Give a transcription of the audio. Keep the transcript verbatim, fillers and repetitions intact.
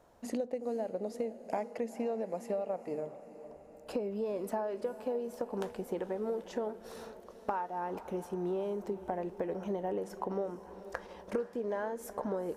Sí lo tengo largo, no sé, ha crecido demasiado rápido. Qué bien, sabes, yo que he visto como que sirve mucho para el crecimiento y para el pelo en general, es como rutinas como de